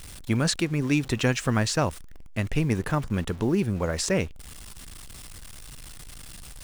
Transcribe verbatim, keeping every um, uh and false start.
You must give me leave to judge for myself, and pay me the compliment of believing what I say.